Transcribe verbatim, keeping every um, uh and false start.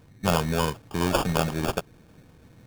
No, no, there is some energy.